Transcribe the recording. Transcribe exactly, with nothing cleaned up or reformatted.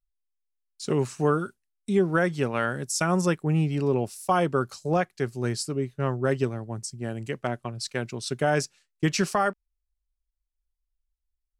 So if we're irregular, it sounds like we need a little fiber collectively so that we can become regular once again and get back on a schedule. So guys, get your fiber.